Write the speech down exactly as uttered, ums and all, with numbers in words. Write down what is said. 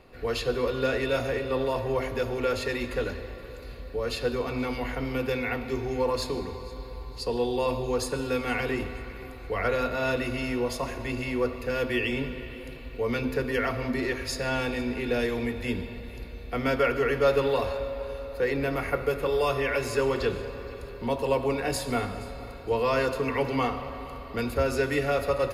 وأشهد أن لا إله إلا الله وحده لا شريك له، وأشهد أن محمدًا عبده ورسوله صلى الله وسلم عليه وعلى آله وصحبه والتابعين ومن تبعهم بإحسان إلى يوم الدين. أما بعد، عباد الله، فإن محبة الله عز وجل مطلب أسمى وغاية عظمى، من فاز بها فقد